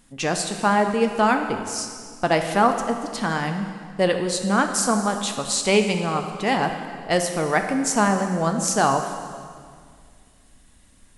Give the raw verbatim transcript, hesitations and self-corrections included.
justified the authorities, but I felt at the time that it was not so much for staving off death as for reconciling oneself